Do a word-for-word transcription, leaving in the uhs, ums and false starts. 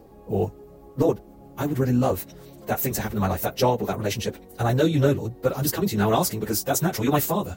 Or, Lord, I would really love that thing to happen in my life, that job or that relationship. And I know you know, Lord, but I'm just coming to you now and asking because that's natural. You're my Father.